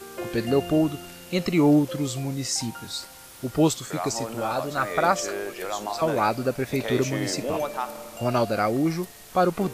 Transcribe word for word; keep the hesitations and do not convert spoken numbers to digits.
com Pedro Leopoldo, entre outros municípios. O posto fica situado na Praça, ao lado da Prefeitura Municipal. Ronaldo Araújo, para o Por